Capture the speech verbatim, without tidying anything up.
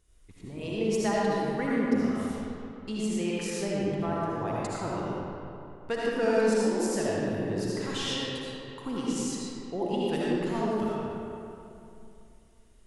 Name is that of Ringduff, easily explained by the white collar. But the bird is also known as Cushat, Queast, or even Culver.